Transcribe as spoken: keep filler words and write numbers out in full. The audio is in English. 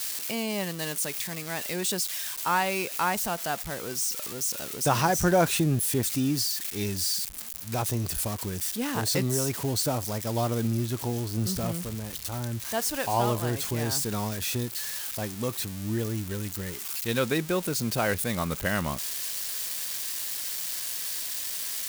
in, and then it's like turning red. It was just, I I thought that part was was, uh, was the nice. High production fifties is nothing to fuck with. Yeah, there's some really cool stuff, like a lot of the musicals and mm-hmm. stuff from that time. That's what it Oliver felt like, Twist yeah. and all that shit, like looked really really great. You know, they built this entire thing on the Paramount.